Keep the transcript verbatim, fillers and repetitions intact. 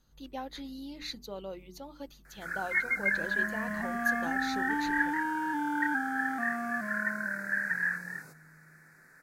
地标之一是坐落于综合体前的中国哲学家孔子的十五尺孔。